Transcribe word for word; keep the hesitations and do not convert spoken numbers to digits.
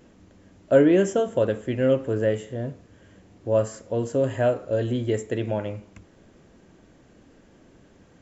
a rehearsal for the funeral procession was also held early yesterday morning